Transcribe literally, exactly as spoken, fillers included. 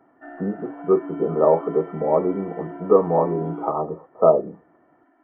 Dieses wird sich im Laufe des morgigen und übermorgigen Tages zeigen.